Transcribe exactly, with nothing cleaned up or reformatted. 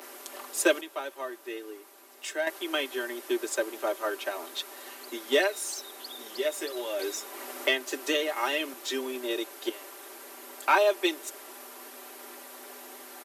seventy-five Hard Daily. Tracking my journey through the seventy-five Hard Challenge. Yes, yes it was. And today I am doing it again. I have been